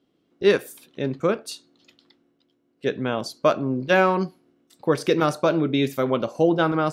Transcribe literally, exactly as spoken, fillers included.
if input get mouse button down. Of course, get mouse button would be if I wanted to hold down the mouse